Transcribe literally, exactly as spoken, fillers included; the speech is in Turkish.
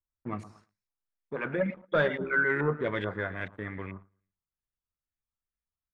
Tamam. Böyle bir noktayı böyle lölölöp yapacak yani erkeğin burnu.